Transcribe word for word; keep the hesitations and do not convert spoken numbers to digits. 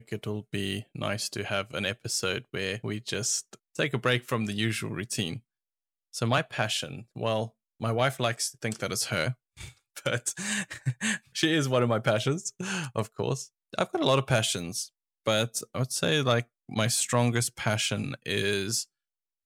it'll be nice to have an episode where we just take a break from the usual routine. So my passion, well, my wife likes to think that it's her, but she is one of my passions, of course. I've got a lot of passions, but I would say like my strongest passion is